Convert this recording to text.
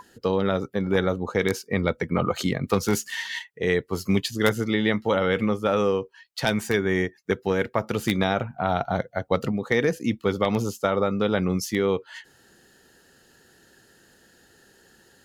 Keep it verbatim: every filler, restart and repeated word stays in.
todo en las, en, de las mujeres en la tecnología. Entonces, eh, pues muchas gracias, Lilian, por habernos dado chance de, de poder patrocinar a, a, a cuatro mujeres, y pues vamos a estar dando el anuncio